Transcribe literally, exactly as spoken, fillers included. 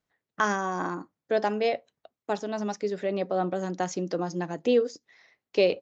Ah, però també persones amb esquizofrènia poden presentar símptomes negatius que